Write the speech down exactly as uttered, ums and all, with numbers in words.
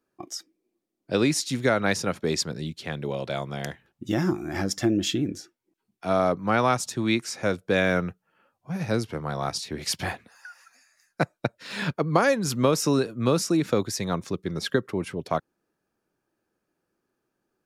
At least you've got a nice enough basement that you can dwell down there. Yeah, it has ten machines. Uh, my last two weeks have been... What has been my last two weeks been? Mine's mostly mostly focusing on flipping the script, which we'll talk